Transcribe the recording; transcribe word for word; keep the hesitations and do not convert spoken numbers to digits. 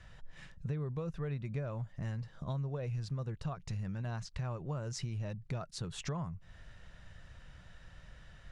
They were both ready to go, and on the way his mother talked to him and asked how it was he had got so strong.